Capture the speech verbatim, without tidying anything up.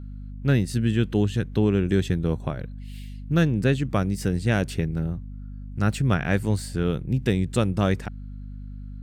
那你是不是就多下多了六千多块了？那你再去把你省下的钱呢，拿去买 iPhone 十二，你等于赚到一台